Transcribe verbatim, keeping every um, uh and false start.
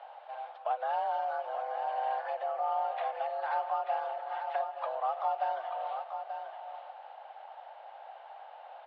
وما أدراك ما العقبة فك رقبة